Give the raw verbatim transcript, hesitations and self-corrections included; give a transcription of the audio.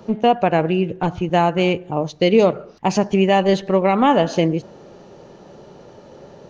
para abrir a cidade ao exterior. As actividades programadas en